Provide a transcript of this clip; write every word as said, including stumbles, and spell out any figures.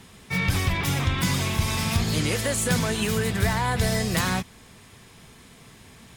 And if there's someone you would rather not